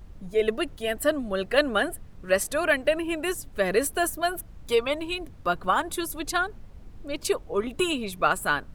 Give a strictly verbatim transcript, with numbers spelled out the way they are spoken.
ییٚلہ بہٕ کینژن ملکن منٛز ریسٹورینٹن ہٕنٛدس فہرستس منٛز کیٚمین ہٕنٛدۍ پکوان چھس وٕچھان، مےٚ چھ الٹی ہش باسان۔